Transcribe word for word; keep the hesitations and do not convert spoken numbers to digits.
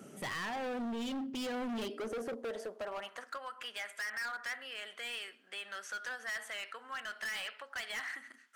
limpio, y hay cosas súper, súper bonitas como que ya están a otro nivel de, de nosotros, o sea, se ve como en otra época ya.